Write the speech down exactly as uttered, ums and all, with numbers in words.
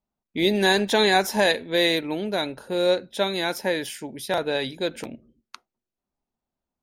云南獐牙菜为龙胆科獐牙菜属下的一个种。